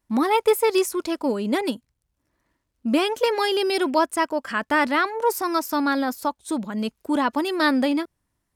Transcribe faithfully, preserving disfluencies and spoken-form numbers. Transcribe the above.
मलाई त्यसै रिस उठेको होइन नि। ब्याङ्कले मैले मेरो बच्चाको खाता राम्रोसँग सम्हाल्न सक्छु भन्ने कुरा पनि मान्दैन।